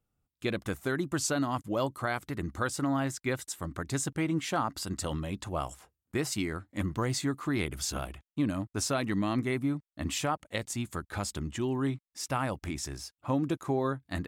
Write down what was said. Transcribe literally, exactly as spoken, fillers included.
Get up to thirty percent off well-crafted and personalized gifts from participating shops until May twelfth. This year, embrace your creative side. You know, the side your mom gave you. And shop Etsy for custom jewelry, style pieces, home decor, and